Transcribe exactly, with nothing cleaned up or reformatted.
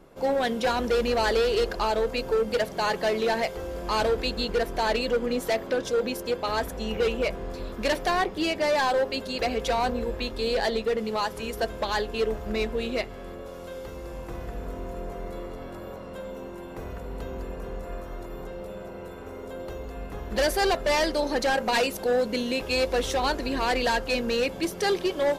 को अंजाम देने वाले एक आरोपी को गिरफ्तार कर लिया है। आरोपी की गिरफ्तारी रोहिणी सेक्टर चौबीस के पास की गई है। गिरफ्तार किए गए आरोपी की पहचान यूपी के अलीगढ़ निवासी सतपाल के रूप में हुई है। दरअसल अप्रैल दो हज़ार बाईस को दिल्ली के प्रशांत विहार इलाके में पिस्टल की नोक